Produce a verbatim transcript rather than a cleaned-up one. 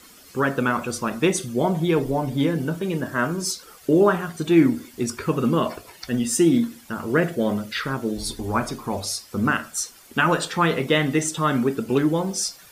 spread them out just like this. One here, one here, nothing in the hands. All I have to do is cover them up, and you see that red one travels right across the mat. Now let's try it again, this time with the blue ones.